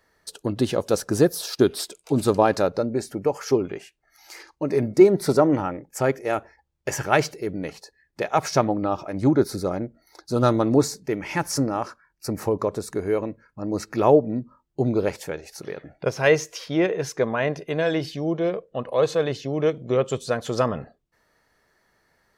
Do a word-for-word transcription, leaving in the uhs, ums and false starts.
und dich auf das Gesetz stützt und so weiter, dann bist du doch schuldig. Und in dem Zusammenhang zeigt er, es reicht eben nicht, der Abstammung nach ein Jude zu sein, sondern man muss dem Herzen nach zum Volk Gottes gehören, man muss glauben, um gerechtfertigt zu werden. Das heißt, hier ist gemeint, innerlich Jude und äußerlich Jude gehört sozusagen zusammen.